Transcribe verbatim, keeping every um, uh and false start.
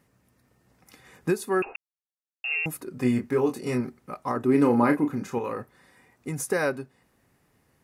This version removed the built-in Arduino microcontroller. Instead,